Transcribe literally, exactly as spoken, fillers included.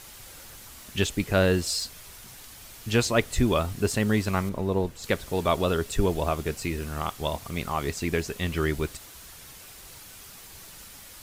just because, just like Tua, the same reason I'm a little skeptical about whether Tua will have a good season or not. Well, I mean, obviously there's the injury with